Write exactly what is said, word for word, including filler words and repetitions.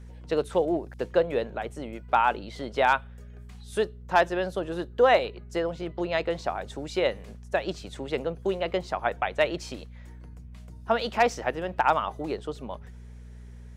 这个错误的根源来自于巴黎世家。所以他在这边说，就是对这些东西不应该跟小孩出现在一起出现，跟不应该跟小孩摆在一起。他们一开始还这边打马虎眼，说什么